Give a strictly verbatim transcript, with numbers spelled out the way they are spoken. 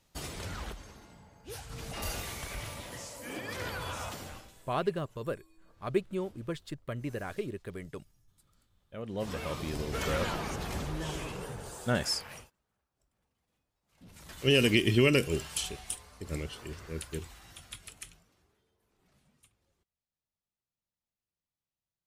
பாதுகாப்பவர் அபிஜ்ஞோ விபஷ்சித் பண்டிதராக இருக்க வேண்டும். I would love to help you, little bro. Nice. Oh yeah, like if you want to, oh shit, I think I'm actually that's good.